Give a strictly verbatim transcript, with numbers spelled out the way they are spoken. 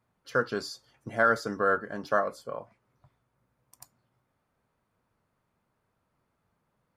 churches in Harrisonburg and Charlottesville.